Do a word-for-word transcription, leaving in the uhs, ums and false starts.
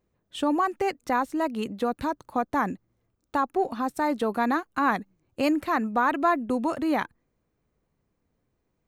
ᱥᱚᱢᱟᱱᱚᱛᱮᱫ ᱪᱟᱥ ᱞᱟᱹᱜᱤᱫ ᱡᱚᱛᱷᱟᱛ ᱠᱷᱚᱛᱟᱱ ᱛᱟᱹᱯᱩᱜ ᱦᱟᱥᱟᱭ ᱡᱚᱜᱟᱲᱟ ᱟᱨ ᱮᱱᱠᱷᱟᱱ ᱵᱟᱨ ᱵᱟᱨ ᱰᱩᱵᱟᱹᱜ ᱨᱮᱭᱟᱜ